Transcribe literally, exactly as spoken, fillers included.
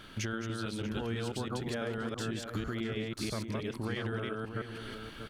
managers and employees work together to create something greater